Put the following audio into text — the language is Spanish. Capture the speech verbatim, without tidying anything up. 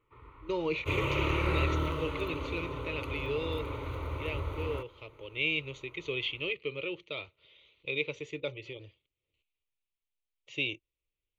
No, es que ¿por qué no solamente está en la Play dos? Era un juego japonés, no sé qué, sobre Shinobis, pero me re gustaba. Eh, deja sesenta misiones. Sí,